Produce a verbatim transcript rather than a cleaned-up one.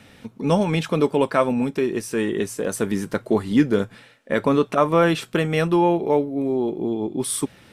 Normalmente, quando eu colocava muito esse, esse- essa visita corrida, é quando eu tava espremendo o, o, o, o suco.